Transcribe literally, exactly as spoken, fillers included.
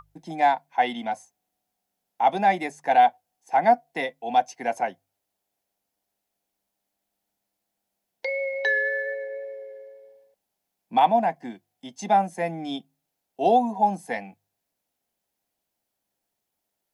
気が入ります。危ないですから下がってお待ちください。まもなくいちばん線に奥羽本線、